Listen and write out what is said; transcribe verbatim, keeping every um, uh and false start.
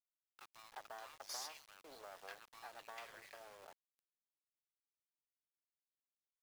Above, above sea level and above the